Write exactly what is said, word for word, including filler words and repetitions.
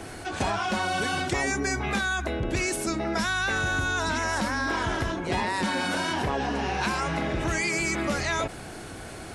Give me my peace of mind. Yeah. I'm free forever.